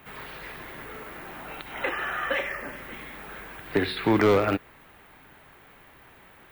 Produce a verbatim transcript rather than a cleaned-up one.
There's food and